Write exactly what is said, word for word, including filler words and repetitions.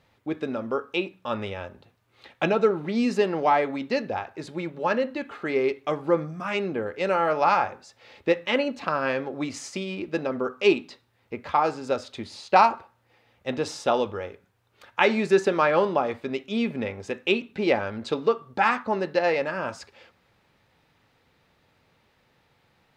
with the number eight on the end. Another reason why we did that is we wanted to create a reminder in our lives that anytime we see the number eight, it causes us to stop and to celebrate. I use this in my own life in the evenings at eight p m to look back on the day and ask,